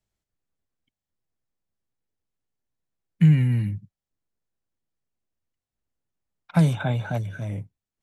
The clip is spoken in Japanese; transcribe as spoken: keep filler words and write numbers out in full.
うん。はいはいはいはい。